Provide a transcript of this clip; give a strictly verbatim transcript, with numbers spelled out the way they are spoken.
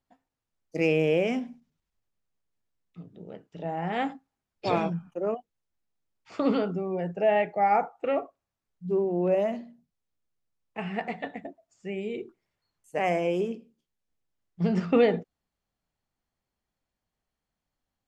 tre, due, tre, quattro, uno, due, tre, quattro, due, sì, sei, due,